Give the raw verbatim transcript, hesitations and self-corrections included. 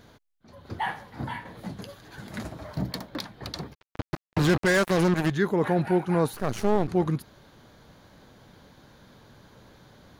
O G P S nós vamos dividir, colocar um pouco no nosso caixão, um pouco no